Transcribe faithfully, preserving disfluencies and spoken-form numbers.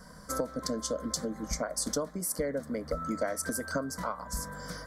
full potential until you try. So don't be scared of makeup, you guys, because it comes off.